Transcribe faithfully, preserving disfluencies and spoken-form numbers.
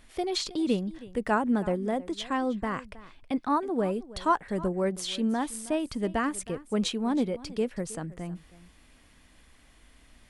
Finished eating, the godmother led the child back, and on the way taught her the words she must say to the basket when she wanted it to give her something.